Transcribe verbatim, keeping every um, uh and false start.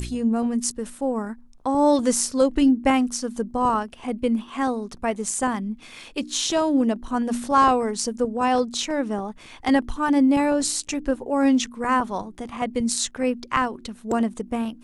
few moments before, all the sloping banks of the bog had been held by the sun. It shone upon the flowers of the wild chervil and upon a narrow strip of orange gravel that had been scraped out of one of the banks.